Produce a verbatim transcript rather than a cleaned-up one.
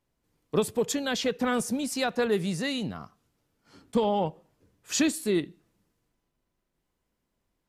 rozpoczyna się transmisja telewizyjna, to wszyscy